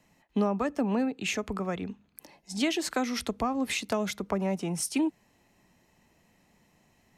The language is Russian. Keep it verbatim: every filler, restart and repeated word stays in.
Но об этом мы еще поговорим. Здесь же скажу, что Павлов считал, что понятие «инстинкт»